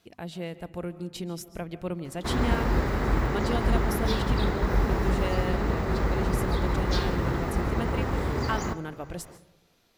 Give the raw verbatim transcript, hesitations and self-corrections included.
a že ta porodní činnost pravděpodobně začíná. Manžela teda poslali ještě domů, protože říkali, že se otevře na dva centimetry a na dva prsty.